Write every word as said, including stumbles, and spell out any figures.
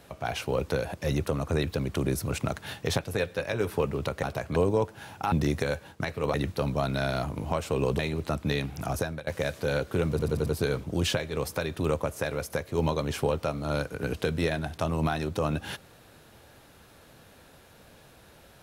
Kapás volt Egyiptomnak, az egyiptomi turizmusnak. És hát azért előfordultak, állták dolgok, mindig megpróbál Egyiptomban hasonló megjutatni az embereket, különböző újságíró szteritúrokat szerveztek, jó magam is voltam több ilyen tanulmányúton.